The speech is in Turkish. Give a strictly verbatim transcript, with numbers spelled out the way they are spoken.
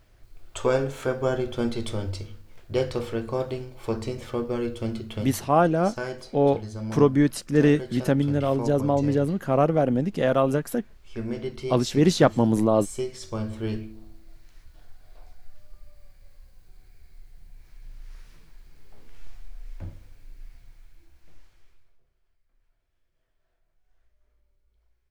twelfth February twenty twenty. Date of recording fourteenth February twenty twenty. Biz hala o probiyotikleri, vitaminleri alacağız mı almayacağız mı karar vermedik. Eğer alacaksak alışveriş yapmamız lazım.